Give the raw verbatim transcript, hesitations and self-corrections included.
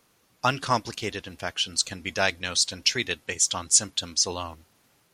Uncomplicated infections can be diagnosed and treated based on symptoms alone.